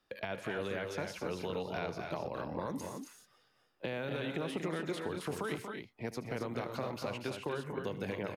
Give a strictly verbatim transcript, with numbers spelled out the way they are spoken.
ad for early access for as little as a dollar a month. And uh, you can also join our Discord for free. handsome phantom dot com slash Discord. We'd love to hang out